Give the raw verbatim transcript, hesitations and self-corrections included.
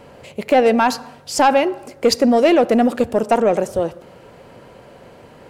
Es que además saben que este modelo tenemos que exportarlo al resto de España.